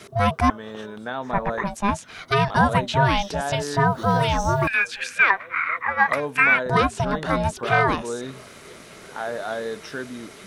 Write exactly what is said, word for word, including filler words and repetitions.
I mean, and now my life, princess, I am overjoyed to see so holy a woman as yourself. A look of God blessing upon this palace. I, I attribute